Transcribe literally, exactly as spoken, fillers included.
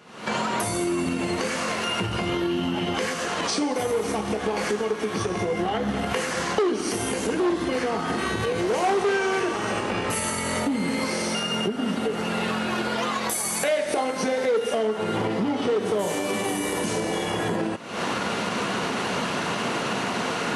Sure, that was after party, not a big shot on, right? This is winner, Robin. Eight on, say eight on, look eight on.